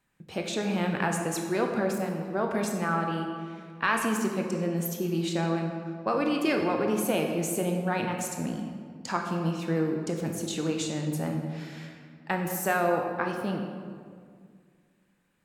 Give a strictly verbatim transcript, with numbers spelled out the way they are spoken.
picture him as this real person, real personality, as he's depicted in this T V show, and what would he do? What would he say if he was sitting right next to me, talking me through different situations? And and so I think